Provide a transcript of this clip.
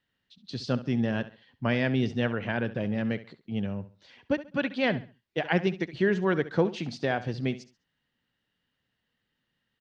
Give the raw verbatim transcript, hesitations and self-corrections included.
just something that Miami has never had a dynamic, you know, but, but again, I think that here's where the coaching staff has made